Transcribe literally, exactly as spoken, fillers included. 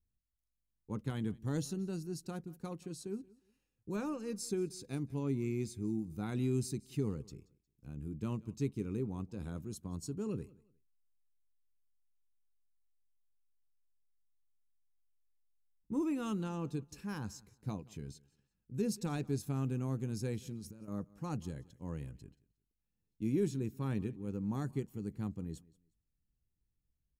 What kind of person does this type of culture suit? Well, it suits employees who value security and who don't particularly want to have responsibility. Moving on now to task cultures. This type is found in organizations that are project-oriented. You usually find it where the market for the company's